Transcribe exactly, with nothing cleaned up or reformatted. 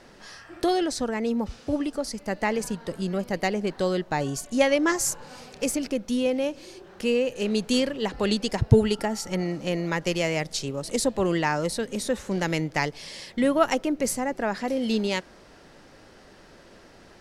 todos los organismos públicos, estatales y, y no estatales de todo el país. Y además es el que tiene que emitir las políticas públicas en, en materia de archivos. Eso por un lado, eso, eso es fundamental. Luego hay que empezar a trabajar en línea.